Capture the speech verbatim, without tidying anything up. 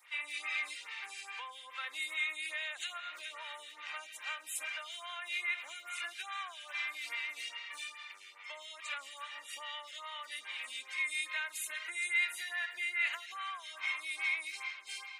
باولی امر امت هم صدایی هم صدایی با جهان خارانگی در ستیز بی امانی